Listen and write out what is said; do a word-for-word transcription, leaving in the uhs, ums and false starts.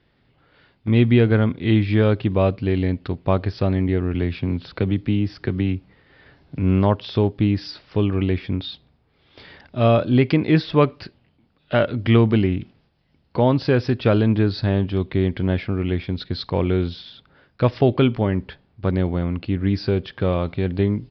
May be अगर हम Asia की बात ले लें तो पाकिस्तान इंडिया रिलेशंस, कभी पीस कभी नॉट सो पीसफुल रिलेशंस। लेकिन इस वक्त ग्लोबली uh, कौन से ऐसे चैलेंजेस हैं जो कि इंटरनेशनल रिलेशंस के स्कॉलर्स का फोकल पॉइंट बने हुए हैं उनकी रिसर्च का, कि